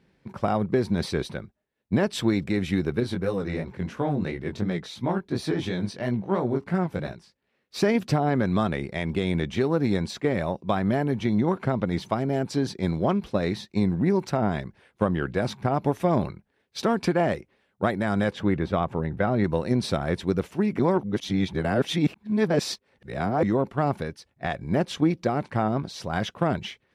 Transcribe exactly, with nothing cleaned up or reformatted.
Cloud Business System. NetSuite gives you the visibility and control needed to make smart decisions and grow with confidence. Save time and money and gain agility and scale by managing your company's finances in one place in real time from your desktop or phone. Start today. Right now, NetSuite is offering valuable insights with a free your profits at netsuite.com slash crunch.